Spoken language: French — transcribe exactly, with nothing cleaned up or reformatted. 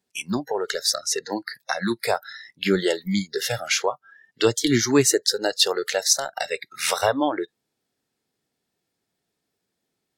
et non pour le clavecin. C'est donc à Luca Guglielmi de faire un choix. Doit-il jouer cette sonate sur le clavecin avec vraiment le